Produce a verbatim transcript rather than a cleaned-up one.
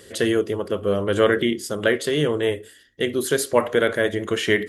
चाहिए होती है, मतलब मेजॉरिटी सनलाइट चाहिए उन्हें, एक दूसरे स्पॉट पे रखा है जिनको शेड